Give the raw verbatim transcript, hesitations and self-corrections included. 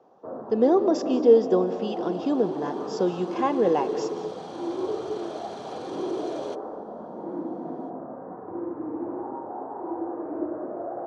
The male mosquitoes don't feed on human blood, so you can relax.